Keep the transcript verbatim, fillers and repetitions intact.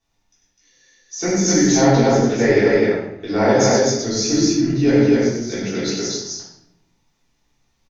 Since he returned as a player, Elias has pursued media against his interests.